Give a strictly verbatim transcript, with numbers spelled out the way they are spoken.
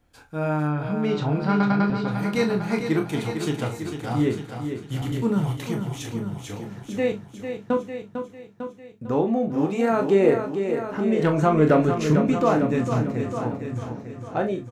어, 한미 정상회담에서 핵에는 핵 이렇게 적시했지 않습니까? 예, 예. 이분은 어떻게 보시겠죠? 근데, 근데, 근데, 근데 너무 무리하게 한미 정상회담은 준비도 안 된 상태에서 아니